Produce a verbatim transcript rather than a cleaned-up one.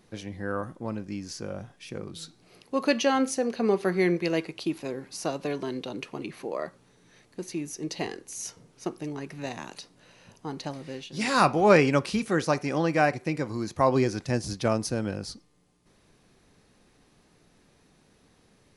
Imagine here one of these uh, shows. Well, could John Sim come over here and be like a Kiefer Sutherland on twenty-four? Because he's intense. Something like that on television. Yeah, boy. You know, Kiefer's like the only guy I could think of who is probably as intense as John Sim is.